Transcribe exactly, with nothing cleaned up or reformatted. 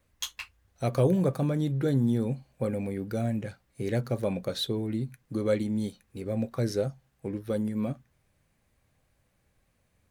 Akawunga kamanyiddwa nnyo wano mu Uganda era kava mu kasooli gwe balimye ne bamukaza oluvannyuma